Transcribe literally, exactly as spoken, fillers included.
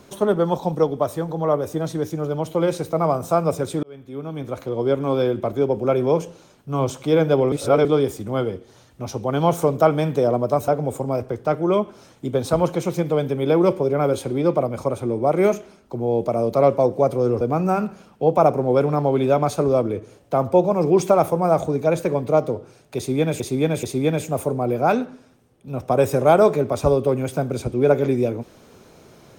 Móstoles vemos con preocupación cómo las vecinas y vecinos de Móstoles están avanzando hacia el siglo veintiuno, mientras que el gobierno del Partido Popular y Vox nos quieren devolver al siglo diecinueve. Nos oponemos frontalmente a la matanza como forma de espectáculo y pensamos que esos ciento veinte mil euros podrían haber servido para mejoras en los barrios, como para dotar al Pau cuatro de los demandan o para promover una movilidad más saludable. Tampoco nos gusta la forma de adjudicar este contrato, que si bien es, que si bien es, que si bien es una forma legal, nos parece raro que el pasado otoño esta empresa tuviera que lidiar con